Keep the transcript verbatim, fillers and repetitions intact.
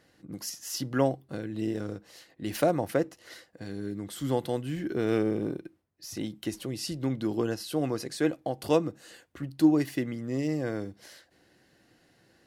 donc ciblant euh, les, euh, les femmes en fait. Euh, donc sous-entendu, euh, c'est une question ici donc de relations homosexuelles entre hommes plutôt efféminés. Euh,